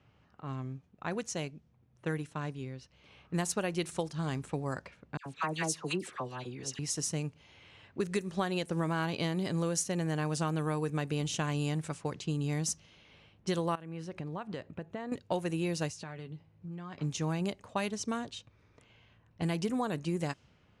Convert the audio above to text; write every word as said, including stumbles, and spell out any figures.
um, I would say thirty-five years. And that's what I did full-time for work, uh, five nights a week for a lot of years. I used to sing with Good and Plenty at the Ramada Inn in Lewiston, and then I was on the road with my band Cheyenne for fourteen years. Did a lot of music and loved it. But then over the years, I started not enjoying it quite as much, and I didn't want to do that.